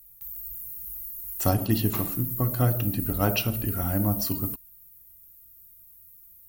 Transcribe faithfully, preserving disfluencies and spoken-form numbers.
Zeitliche Verfügbarkeit und die Bereitschaft, ihre Heimat zu repräsentieren.